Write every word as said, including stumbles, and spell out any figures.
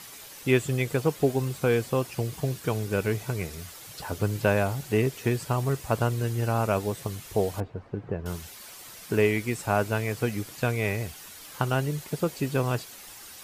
예수님께서 복음서에서 중풍병자를 향해 작은 자야 내 죄사함을 받았느니라 라고 선포하셨을 때는 레위기 사 장에서 육 장에 하나님께서 지정하신